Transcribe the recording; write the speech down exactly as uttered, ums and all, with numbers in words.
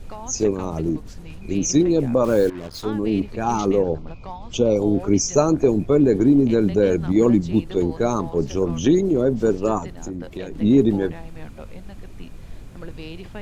Insigne e Barella sono in calo, c'è un Cristante e un Pellegrini del derby, io li butto in campo, Jorginho e Verratti che ieri mi